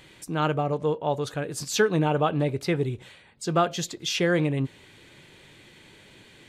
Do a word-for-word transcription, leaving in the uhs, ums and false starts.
It's not about all, the, all those kind of, it's certainly not about negativity. It's about just sharing it. And